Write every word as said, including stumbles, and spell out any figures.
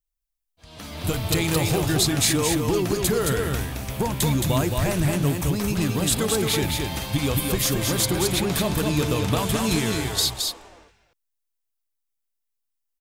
The Dana Holgerson Show will return. Brought to you by Panhandle Cleaning and Restoration, the official restoration company of the Mountaineers.